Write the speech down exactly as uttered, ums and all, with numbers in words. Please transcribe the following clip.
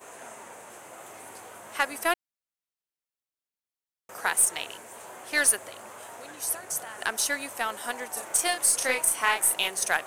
Have you found procrastinating? Here's the thing. When you search that, I'm sure you found hundreds of tips, tricks, hacks, and strategies.